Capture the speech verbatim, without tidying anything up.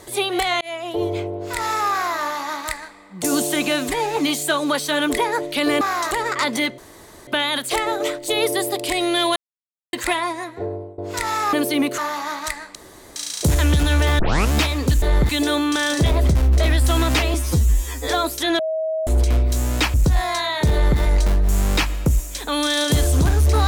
teammate. Do take advantage, so I shut him down. Can't let I dip out of town. Jesus the king, now I the crown. Them see me cry. I'm in the round again, just looking on my left. There is on my face, lost in the